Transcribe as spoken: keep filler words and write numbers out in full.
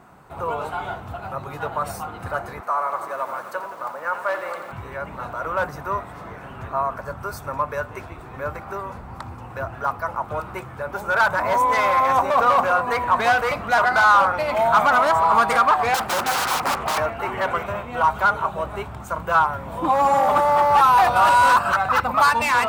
Itu, nah begitu pas cerita-cerita anak segala macem, namanya apa nih? Ya, nah barulah di situ uh, kecetus nama Beltik. Beltik tuh belakang apotik dan terus sebenarnya ada S-nya. S-nya itu Beltik, apotik, belakang apotik. Apa namanya? Apotik apa? Beltik, eh maksudnya belakang apotik Serdang. Oh, berarti tempatnya